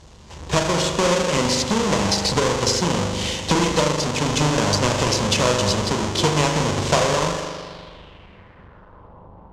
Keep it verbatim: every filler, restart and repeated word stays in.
Pepper spray and ski masks there at the scene. Three adults and three juveniles now facing charges, including kidnapping with a firearm,